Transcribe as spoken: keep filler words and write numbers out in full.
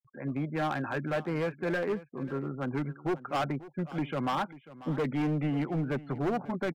Nvidia ein Halbleiterhersteller ist und das ist ein höchst hochgradig zyklischer Markt und da gehen die Umsätze hoch und da